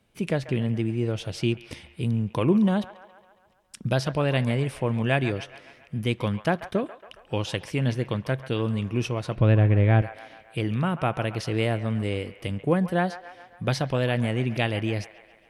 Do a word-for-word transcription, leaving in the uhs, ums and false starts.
que vienen divididos así en columnas. Vas a poder añadir formularios de contacto o secciones de contacto donde incluso vas a poder agregar el mapa para que se vea dónde te encuentras. Vas a poder añadir galerías